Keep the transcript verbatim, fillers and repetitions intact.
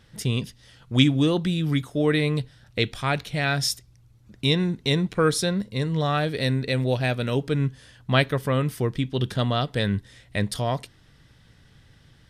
eighteenth, we will be recording a podcast in in person, in live, and, and we'll have an open microphone for people to come up and, and talk.